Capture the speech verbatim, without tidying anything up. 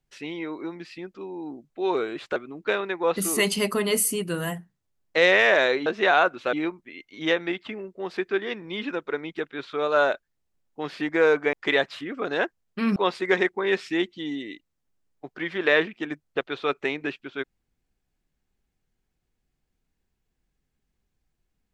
Sim, eu, eu me sinto, pô, sabe, nunca é um Você se negócio. sente reconhecido, né? É, baseado, sabe? E, eu- e é meio que um conceito alienígena pra mim que a pessoa ela consiga ganhar criativa, né? Hum. Consiga reconhecer que o privilégio que, ele, que a pessoa tem das pessoas